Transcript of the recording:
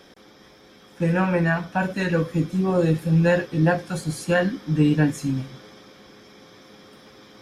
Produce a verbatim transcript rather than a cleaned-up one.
Fenómena parte del objetivo de defender el acto social de ir al cine.